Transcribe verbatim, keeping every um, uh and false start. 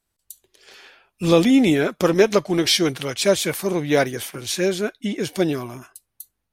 La línia permet la connexió entre les xarxes ferroviàries francesa i espanyola.